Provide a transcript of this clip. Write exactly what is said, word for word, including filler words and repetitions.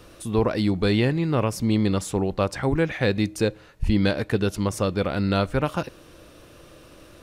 صدور أي بيان رسمي من السلطات حول الحادث، فيما أكدت مصادر أن فرق